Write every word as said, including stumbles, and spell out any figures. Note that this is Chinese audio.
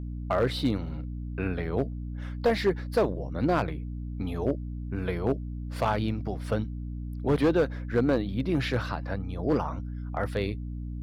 而姓刘，但是在我们那里牛刘发音不分，我觉得人们一定是喊他牛郎而非